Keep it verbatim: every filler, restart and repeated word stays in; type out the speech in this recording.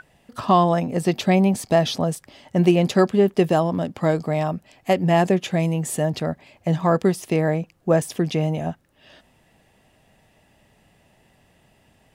Calling is a training specialist in the Interpretive Development Program at Mather Training Center in Harpers Ferry, West Virginia.